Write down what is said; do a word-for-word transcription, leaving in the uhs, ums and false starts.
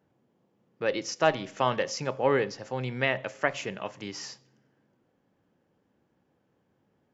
But its study found that Singaporeans have only met a fraction of this.